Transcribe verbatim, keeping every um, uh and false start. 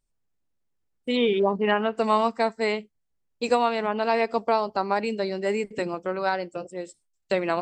Sí, y al final nos tomamos café y como mi hermano le había comprado un tamarindo y un dedito en otro lugar, entonces terminamos